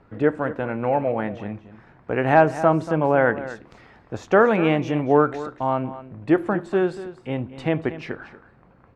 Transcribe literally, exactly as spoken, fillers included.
different than a normal engine, but it has some similarities. The Stirling engine works on differences in temperature.